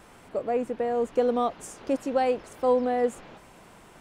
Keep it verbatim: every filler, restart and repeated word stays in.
We've got razorbills, guillemots, kittiwakes, fulmars.